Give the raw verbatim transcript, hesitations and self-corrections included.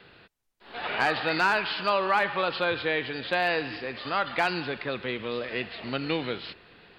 As the National Rifle Association says, it's not guns that kill people, it's maneuvers.